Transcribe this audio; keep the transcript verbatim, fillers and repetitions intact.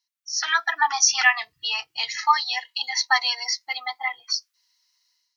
Solo permanecieron en pie el foyer y las paredes perimetrales.